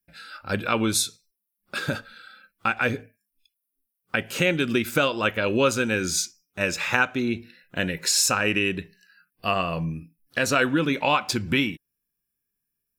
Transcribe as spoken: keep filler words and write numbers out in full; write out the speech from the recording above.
I, I was, I, I, I candidly felt like I wasn't as as happy and excited um, as I really ought to be.